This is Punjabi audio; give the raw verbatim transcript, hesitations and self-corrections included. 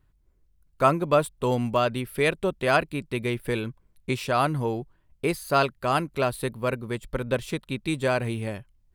ਕੰਗਬਸ ਤੋਮਬਾ ਦੀ ਫਿਰ ਤੋਂ ਤਿਆਰ ਕੀਤੀ ਗਈ ਫ਼ਿਲਮ ਈਸ਼ਾਨ ਹੋਊ ਇਸ ਸਾਲ ਕਾਨ ਕਲਾਸਿਕ ਵਰਗ ਵਿੱਚ ਪ੍ਰਦਰਸ਼ਿਤ ਕੀਤੀ ਜਾ ਰਹੀ ਹੈ।